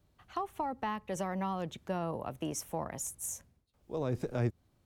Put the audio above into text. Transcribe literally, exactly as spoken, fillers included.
How far back does our knowledge go of these forests? Well, I, th I